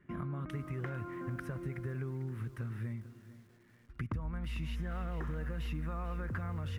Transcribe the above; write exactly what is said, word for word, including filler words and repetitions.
אמרת לי תראה, הם קצת יגדלו ותבין, פתאום הם שישיה, עוד רגע שבעה וכמה ש...